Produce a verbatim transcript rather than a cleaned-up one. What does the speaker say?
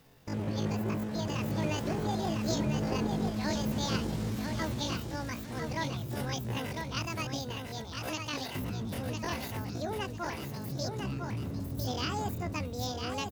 Mientras las piedras son las piedras drones reales, aunque las tomas con drones muestran que cada ballena tiene una cabeza, un torso y una cola, y una cola. ¿Será esto también una